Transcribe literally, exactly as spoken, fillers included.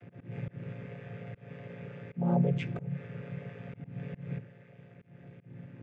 Мамочка.